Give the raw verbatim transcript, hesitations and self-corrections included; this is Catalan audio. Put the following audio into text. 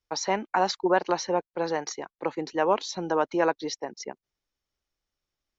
recent ha descobert la seva presència, però fins llavors se'n debatia l'existència.